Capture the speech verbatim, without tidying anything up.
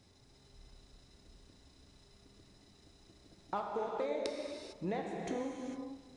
À côté, next to